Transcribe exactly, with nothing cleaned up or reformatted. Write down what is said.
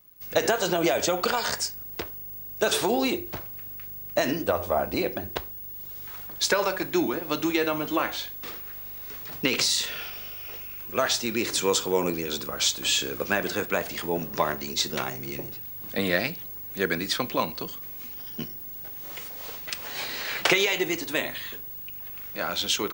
En dat is nou juist jouw kracht. Dat voel je. En dat waardeert men. Stel dat ik het doe, hè? Wat doe jij dan met Lars? Niks. Lars die ligt zoals gewoonlijk weer eens dwars. Dus uh, wat mij betreft blijft hij gewoon bardiensten draaien, meer niet. En jij? Jij bent iets van plan, toch? Hm. Ken jij de Witte Dwerg? Ja, dat is een soort